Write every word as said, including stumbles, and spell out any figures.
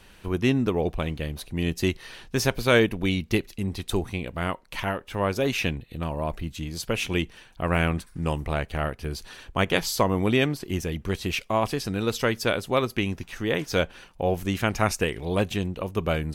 Within the role-playing games community, this episode we dipped into talking about characterization in our R P Gs, especially around non-player characters. My guest, Simon Williams, is a British artist and illustrator, as well as being the creator of the fantastic Legend of the Bones